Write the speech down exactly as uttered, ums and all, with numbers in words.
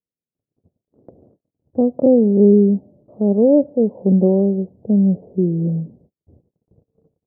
покажи хороший художественный фильм